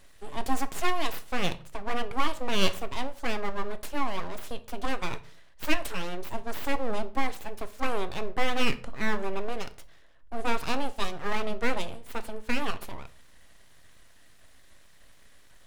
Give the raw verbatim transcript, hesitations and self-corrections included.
It is a curious fact that when a great mass of inflammable material is heaped together, sometimes it will suddenly burst into flame and burn up all in a minute, without anything or anybody setting fire to it.